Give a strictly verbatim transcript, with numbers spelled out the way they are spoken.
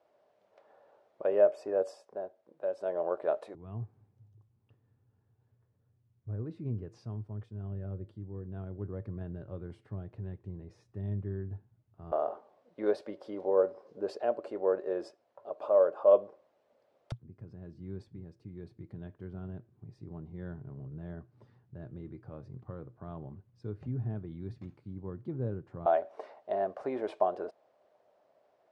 But yep, see, that's that that's not going to work out too well. But at least you can get some functionality out of the keyboard. Now, I would recommend that others try connecting a standard uh, uh, U S B keyboard. This Apple keyboard is a powered hub because it has U S B, has two U S B connectors on it. We see one here and one there. That may be causing part of the problem. So if you have a U S B keyboard, give that a try. And please respond to this.